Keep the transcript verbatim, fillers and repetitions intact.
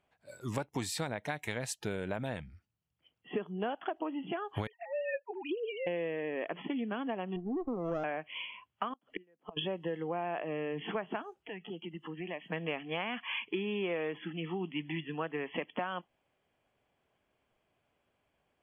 Votre position à la C A Q reste la même? Sur notre position? Oui. Euh, oui, euh, absolument, dans la mesure où euh, entre le projet de loi euh, soixante qui a été déposé la semaine dernière et, euh, souvenez-vous, au début du mois de septembre,